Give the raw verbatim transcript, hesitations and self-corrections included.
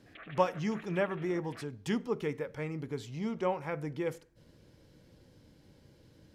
but you can never be able to duplicate that painting because you don't have the gift